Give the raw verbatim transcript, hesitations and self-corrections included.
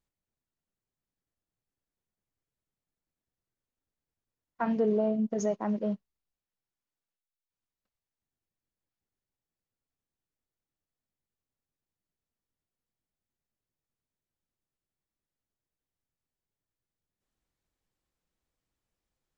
الحمد لله، انت ازيك عامل ايه؟